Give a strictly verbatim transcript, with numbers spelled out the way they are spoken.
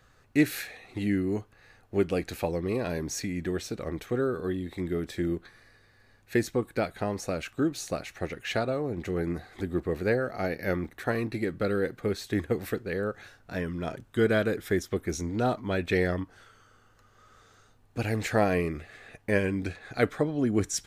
If you would like to follow me, I am C E Dorset on Twitter, or you can go to facebook.com slash groups slash Project Shadow and join the group over there. I am trying to get better at posting over there. I am not good at it. Facebook is not my jam, but I'm trying. And I probably would